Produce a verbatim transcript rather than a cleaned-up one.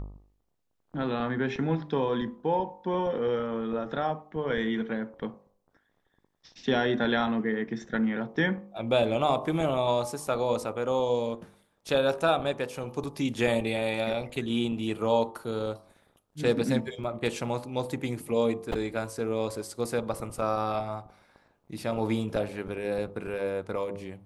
Allora, mi piace molto l'hip hop, eh, la trap e il rap, sia italiano che, che straniero. A te? È bello, no, più o meno la stessa cosa, però cioè, in realtà a me piacciono un po' tutti i generi, eh, anche l'indie, il rock, eh, Mm, cioè per mm, esempio mm. mi piacciono molt- molti Pink Floyd, i Guns N' Roses, cose abbastanza, diciamo, vintage per, per per oggi.